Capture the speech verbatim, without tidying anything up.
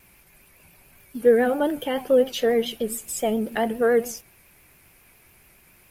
The Roman Catholic Church is Saint Edward's.